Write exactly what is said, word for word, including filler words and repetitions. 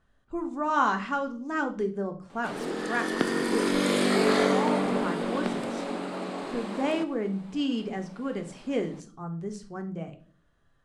Hurrah! How loudly the little clouds crackled and all the fine horses, for they were indeed as good as his on this one day.